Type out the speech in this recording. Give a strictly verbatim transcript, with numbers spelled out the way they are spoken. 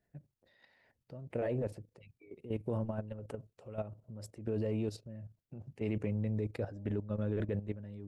तो हम ट्राई कर सकते हैं कि एक वो हमारे मतलब थोड़ा मस्ती भी हो जाएगी उसमें। तेरी पेंटिंग देख के हंस भी लूंगा मैं अगर गंदी बनाई होगी